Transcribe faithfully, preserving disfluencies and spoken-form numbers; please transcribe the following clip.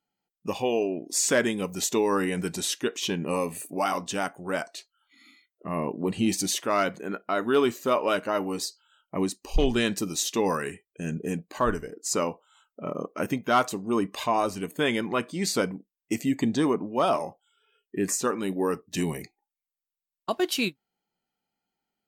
the whole setting of the story and the description of Wild Jack Rhett uh, when he's described. And I really felt like I was I was pulled into the story and, and part of it. So uh, I think that's a really positive thing. And like you said, if you can do it well, it's certainly worth doing. I'll bet you